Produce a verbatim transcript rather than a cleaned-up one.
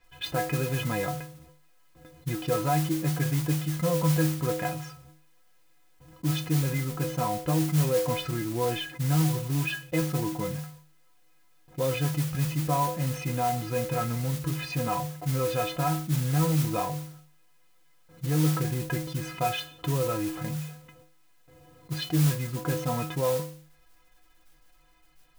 está cada vez maior. E o Kiyosaki acredita que isso não acontece por acaso. O sistema de educação, tal como ele é construído hoje, não reduz essa lacuna. O objetivo principal é ensinar-nos a entrar no mundo profissional, como ele já está, e não a mudá-lo. E ele acredita que isso faz toda a diferença. O sistema de educação atual